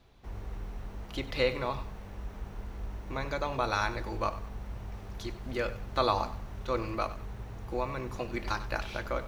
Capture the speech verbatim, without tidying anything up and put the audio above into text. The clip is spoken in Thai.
กิฟเทคเนาะมันก็ต้องบาลานซ์นะกูแบบกิฟเยอะตลอดจนแบบกูว่ามันคงอึดอัดอะแล้วก็